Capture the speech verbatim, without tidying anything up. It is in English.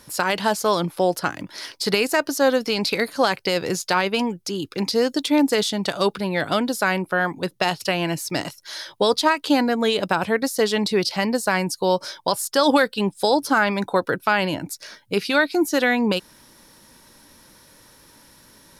side hustle, and full-time. Today's episode of The Interior Collective is diving deep into the transition to opening your own design firm with Beth Diana Smith. We'll chat candidly about her decision to attend design school while still working full-time in corporate finance. If you are considering making